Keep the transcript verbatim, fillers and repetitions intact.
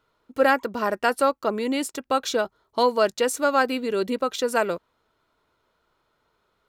उपरांत भारताचो कम्युनिस्ट पक्ष हो वर्चस्ववादी विरोधी पक्ष जालो.